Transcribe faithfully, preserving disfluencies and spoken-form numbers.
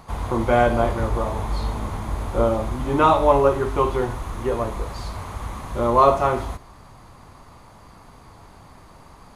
from bad nightmare problems. Uh, you do not want to let your filter get like this. And a lot of times